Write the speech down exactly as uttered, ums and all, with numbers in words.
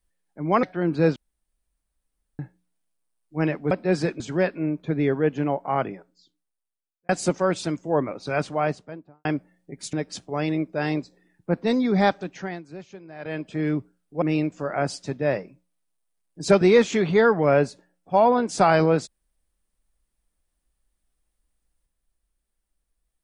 And one of the terms is when it was, what does it was written to the original audience? That's the first and foremost. So that's why I spend time explaining things. But then you have to transition that into what it means for us today. And so the issue here was Paul and Silas